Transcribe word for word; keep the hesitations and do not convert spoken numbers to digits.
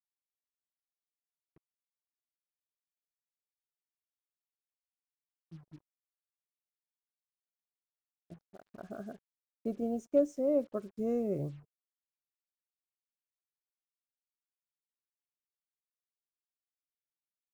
¿Qué tienes que hacer? ¿Por qué?